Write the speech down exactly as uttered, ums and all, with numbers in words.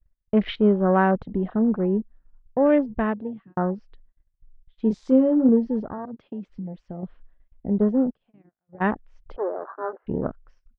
If she is allowed to be hungry, or is badly housed, she soon loses all taste in herself, and doesn't care a rat's tail how she looks.